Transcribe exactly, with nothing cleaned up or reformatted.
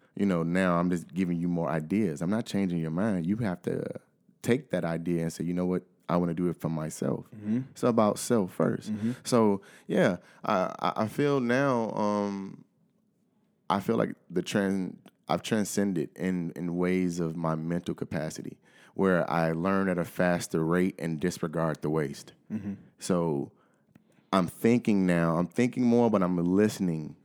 you know, now I'm just giving you more ideas. I'm not changing your mind. You have to take that idea and say, you know what, I want to do it for myself. Mm-hmm. It's about self first. Mm-hmm. So, yeah, I, I feel now, um, I feel like the trend, I've transcended in, in ways of my mental capacity where I learn at a faster rate and disregard the waste. Mm-hmm. So I'm thinking now, I'm thinking more, but I'm listening